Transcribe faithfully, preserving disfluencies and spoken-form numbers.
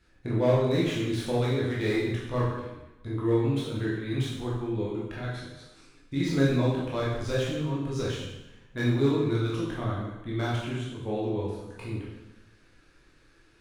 And while the nation is falling every day into poverty and groans under the insupportable load of taxes, these men multiply possession on possession, and will in a little time be masters of all the wealth of the kingdom.